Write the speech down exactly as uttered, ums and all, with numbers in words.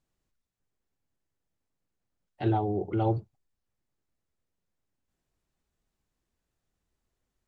لو لو